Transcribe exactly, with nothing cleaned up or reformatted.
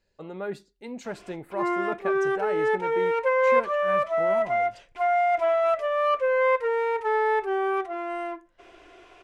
And the most interesting for us to look at today is going to be Church as Bride.